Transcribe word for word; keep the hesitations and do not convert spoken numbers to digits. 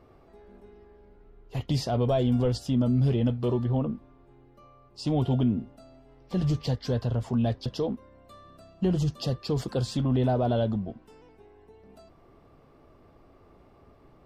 የአዲስ አበባ ዩኒቨርሲቲ መምህር የነበሩ ቢሆንም ሲሞቱ ግን ለልጆቻቸው ያተረፉላቸው ለልጆቻቸው ፍቅር ሲሉ ሌላ ባላላግቡ